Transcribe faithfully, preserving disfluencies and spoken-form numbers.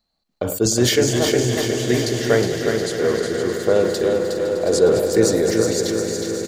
A physician having completed training in this field is referred to as a physiatrist.